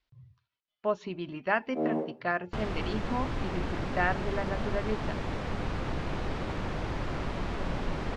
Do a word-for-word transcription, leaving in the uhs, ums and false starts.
Posibilidad de practicar senderismo y disfrutar de la naturaleza.